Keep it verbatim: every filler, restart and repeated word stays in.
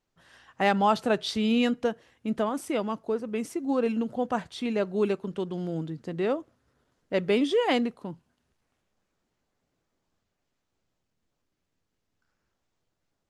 Aí amostra a tinta. Então, assim, é uma coisa bem segura. Ele não compartilha agulha com todo mundo, entendeu? É bem higiênico.